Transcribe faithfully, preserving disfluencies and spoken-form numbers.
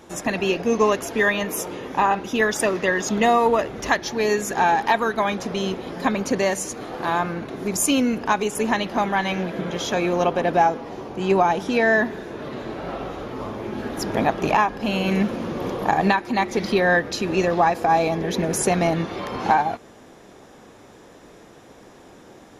It's going to be a Google experience um, here, so there's no TouchWiz uh, ever going to be coming to this. Um, we've seen, obviously, Honeycomb running. We can just show you a little bit about the U I here. Let's bring up the app pane. Uh, not connected here to either Wi-Fi, and there's no SIM in. Uh,